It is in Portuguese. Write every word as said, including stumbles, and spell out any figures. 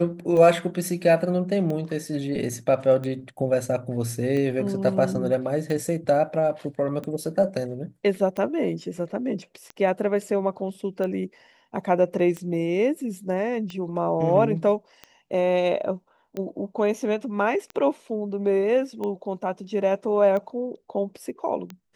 Eu, eu acho que o psiquiatra não tem muito esse, de- esse papel de conversar com você, ver o que você está passando, ele Hum, é mais receitar para o pro problema que você está tendo, né? exatamente, exatamente. O psiquiatra vai ser uma consulta ali a cada três meses, né? De uma hora. Uhum. Então, é, o, o conhecimento mais profundo mesmo, o contato direto é com, com o psicólogo.